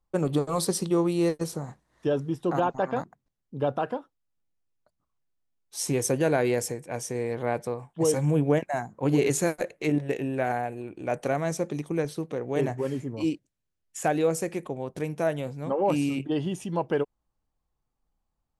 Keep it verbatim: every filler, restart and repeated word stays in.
Bueno, yo no sé si yo vi esa. ¿Te has visto Ah, Gattaca? ¿Gattaca? sí, esa ya la vi hace, hace rato. Esa es Pues, muy buena. Oye, pues esa, el- la, la trama de esa película es súper es buena. buenísimo. Y salió hace que como treinta años, ¿no? No, eso es Y viejísima, pero